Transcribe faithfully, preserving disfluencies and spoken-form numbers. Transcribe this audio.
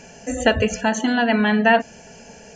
satisfacen la demanda